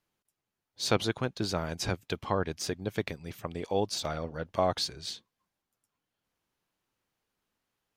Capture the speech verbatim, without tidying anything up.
Subsequent designs have departed significantly from the old-style red boxes.